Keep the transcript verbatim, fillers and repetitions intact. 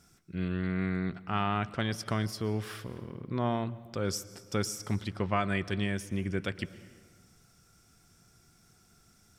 A koniec końców no, to jest, to jest skomplikowane i to nie jest nigdy taki